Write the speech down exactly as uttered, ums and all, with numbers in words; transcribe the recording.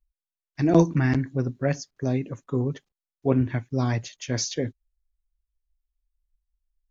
An old man with a breastplate of gold wouldn't have lied just to.